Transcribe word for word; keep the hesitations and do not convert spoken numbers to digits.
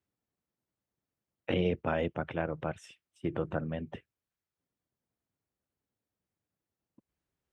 Epa, epa, claro, parce. Sí, totalmente.